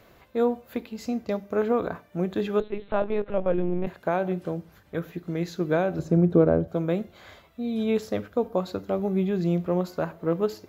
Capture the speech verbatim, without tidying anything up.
eu fiquei sem tempo para jogar. Muitos de vocês sabem, eu trabalho no mercado, então eu fico meio sugado, sem muito horário também. E sempre que eu posso eu trago um videozinho para mostrar para vocês.